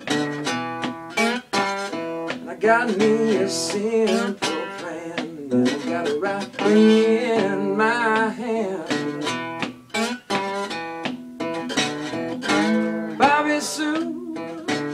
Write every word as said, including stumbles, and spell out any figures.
I got me a simple plan, and I got it right in my hand. Bobby Sue